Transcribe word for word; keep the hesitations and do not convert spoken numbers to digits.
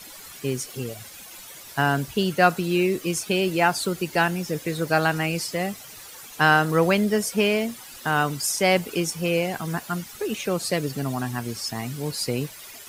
is here. Um, P W is here. Γεια σου, τι κάνεις? Ελπίζω καλά να είσαι. Um, Rawinda's here. Um, Seb is here. I'm, I'm pretty sure Seb is going to want to have his say. We'll see.